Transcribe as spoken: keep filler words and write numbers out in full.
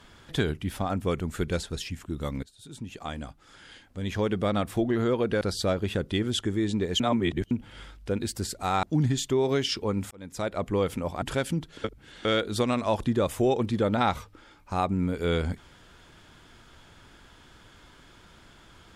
Die Verantwortung für das, was schiefgegangen ist. Das ist nicht einer. Wenn ich heute Bernhard Vogel höre, der das sei Richard Davis gewesen, der ist Armee, dann ist es A, unhistorisch und von den Zeitabläufen auch antreffend, äh, sondern auch die davor und die danach haben äh,